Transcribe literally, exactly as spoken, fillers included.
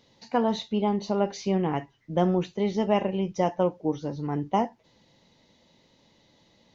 En cas que l'aspirant seleccionat demostrés haver realitzat el curs esmentat,